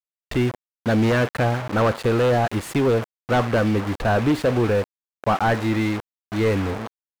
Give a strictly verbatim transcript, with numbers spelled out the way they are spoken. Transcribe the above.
na miaka na wachelea, isiwe labda mmejitaabisha bure kwa ajili yenu.